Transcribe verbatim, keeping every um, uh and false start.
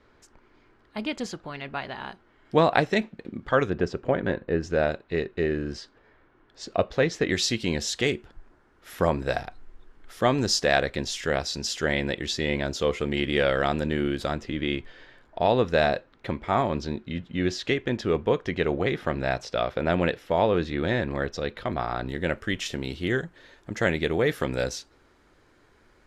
I get disappointed by that. Well, I think part of the disappointment is that it is a place that you're seeking escape from that, from the static and stress and strain that you're seeing on social media or on the news, on T V. All of that compounds, and you, you escape into a book to get away from that stuff. And then when it follows you in, where it's like, come on, you're going to preach to me here? I'm trying to get away from this.